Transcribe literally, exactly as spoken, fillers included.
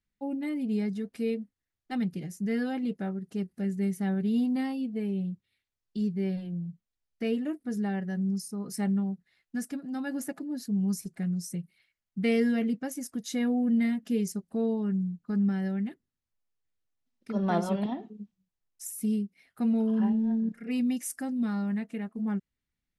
Una diría yo que, no mentiras, de Dua Lipa, porque pues de Sabrina y de y de Taylor, pues la verdad no so, o sea, no, no es que no me gusta como su música, no sé. De Dua Lipa sí escuché una que hizo con, con Madonna, que me ¿Con pareció como, Madonna? sí, como Ah, un remix con Madonna, que era como algo.